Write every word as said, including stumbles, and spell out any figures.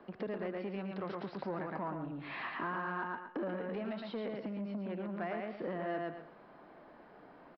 Niektoré veci viem trošku skôr ako oni. A e, viem ešte si myslím jednu vec, e,